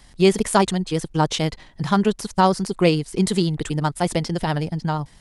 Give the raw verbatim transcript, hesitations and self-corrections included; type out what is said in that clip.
Years of excitement, years of bloodshed, and hundreds of thousands of graves intervened between the months I spent in the family and now.